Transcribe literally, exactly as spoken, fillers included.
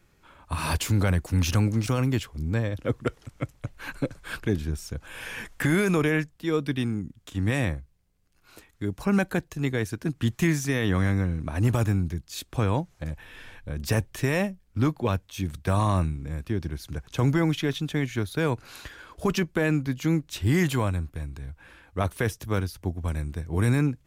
아, 중간에 궁시렁궁시렁 하는 게 좋네. 라고 그래 주셨어요. 그 노래를 띄워드린 김에 그 폴 맥카트니가 있었던 비틀즈의 영향을 많이 받은 듯 싶어요. 네. 제트의 Look What You've Done 네, 띄워드렸습니다. 정부영 씨가 신청해 주셨어요. 호주 밴드 중 제일 좋아하는 밴드예요. 락 페스티벌에서 보고 반했는데 올해는